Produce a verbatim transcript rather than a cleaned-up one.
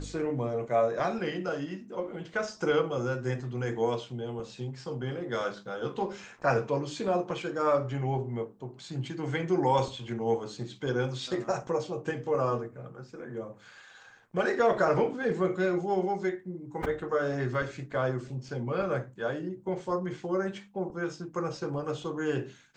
do ser humano, cara. Além daí, obviamente, que as tramas, né, dentro do negócio mesmo, assim, que são bem legais, cara. Eu tô, cara, eu tô alucinado para chegar de novo, meu. Tô sentindo vendo Lost de novo, assim, esperando chegar a próxima temporada, cara. Vai ser legal. Mas legal, cara. Vamos ver, Ivan. Eu vou, vou ver como é que vai, vai ficar aí o fim de semana. E aí, conforme for, a gente conversa por na semana sobre